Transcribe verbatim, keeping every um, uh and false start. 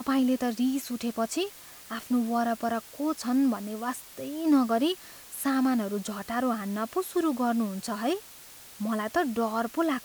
तपाईँले त रिस उठेपछि आफ्नो वरपर को छन् भन्ने वास्तै नगरी सामानहरू झटारो हान्न पो सुरु गर्नुहुन्छ है। मलाई त डर पो लाग्छ।